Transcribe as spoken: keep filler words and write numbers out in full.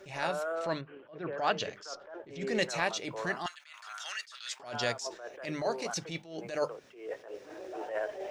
you have from other projects. If you can attach a print-on-demand component to those projects and market to people that are